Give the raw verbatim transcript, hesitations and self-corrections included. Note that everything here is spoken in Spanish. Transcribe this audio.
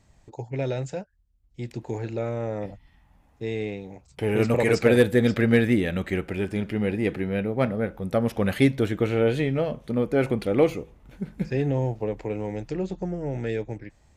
Cojo la lanza y tú coges la, eh, Pero pues no para quiero pescar. perderte en el primer día, no quiero perderte en el primer día. Primero, bueno, a ver, contamos conejitos y cosas así, ¿no? Tú no te vas contra el oso. Sí, no, por, por el momento lo uso como medio complicado.